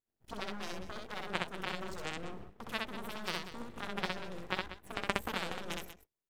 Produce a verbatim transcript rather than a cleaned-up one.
Finalmente, per la